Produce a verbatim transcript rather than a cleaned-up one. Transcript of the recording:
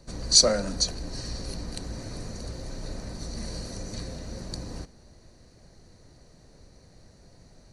Silence.